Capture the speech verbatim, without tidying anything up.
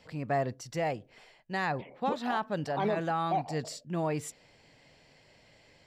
talking about it today. Now, what happened and how long did Noise...